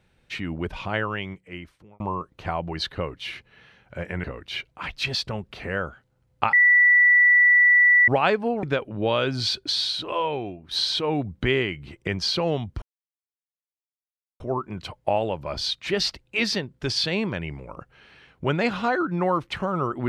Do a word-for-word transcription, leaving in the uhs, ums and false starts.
issue with hiring a former Cowboys coach uh, and a coach. I just don't care. I, rivalry that was so, so big and so important to all of us just isn't the same anymore. When they hired Norv Turner, it was